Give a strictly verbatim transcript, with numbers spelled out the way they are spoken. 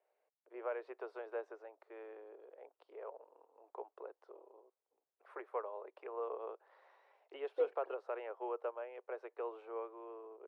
vi várias situações dessas em que, em que é um, um completo free for all, aquilo, e as pessoas Sim. para atravessarem a rua também, parece aquele jogo